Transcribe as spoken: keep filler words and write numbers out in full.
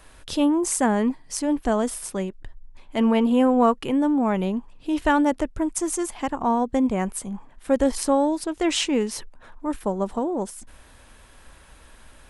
King's son soon fell asleep, and when he awoke in the morning, he found that the princesses had all been dancing, for the soles of their shoes were full of holes.